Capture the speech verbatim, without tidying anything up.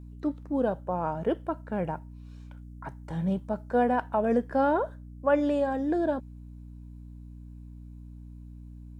துப்புர பாரு பக்கடா. அத்தனை பக்கடா அவளுக்கா? வள்ளி அள்ளுறா.